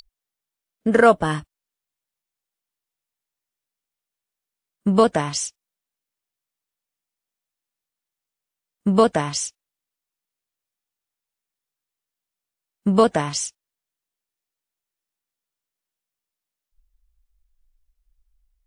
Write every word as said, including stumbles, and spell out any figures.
Ropa. Botas. Botas. Botas.